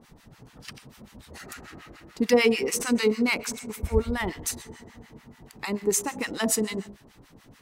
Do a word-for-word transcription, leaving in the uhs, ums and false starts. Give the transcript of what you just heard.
Today is Sunday next before Lent, and the second lesson in